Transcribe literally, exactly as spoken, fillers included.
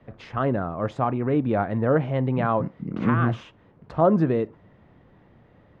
China or Saudi Arabia, and they're handing out cash, tons of it,